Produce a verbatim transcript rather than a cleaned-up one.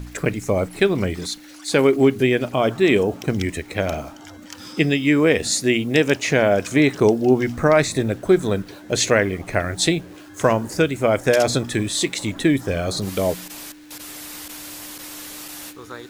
twenty-five kilometres, so it would be an ideal commuter car. In the U S, the Never Charge vehicle will be priced in equivalent Australian currency from thirty-five thousand dollars to sixty-two thousand dollars.